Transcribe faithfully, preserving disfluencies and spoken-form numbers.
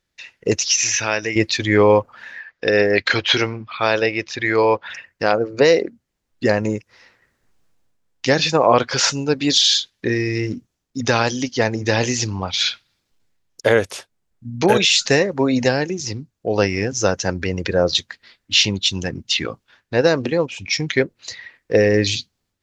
etkisiz hale getiriyor, e, kötürüm hale getiriyor. Yani ve yani gerçekten arkasında bir e, ideallik yani idealizm var. Evet. Bu Evet. işte bu idealizm olayı zaten beni birazcık işin içinden itiyor. Neden biliyor musun? Çünkü e, j-